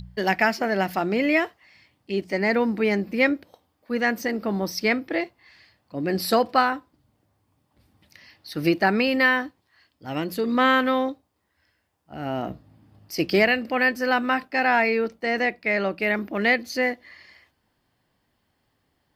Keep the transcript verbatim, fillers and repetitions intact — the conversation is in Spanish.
la casa de la familia y tener un buen tiempo. Cuídense como siempre. Comen sopa, su vitamina, lavan sus manos. Uh, si quieren ponerse la máscara, hay ustedes que lo quieren ponerse.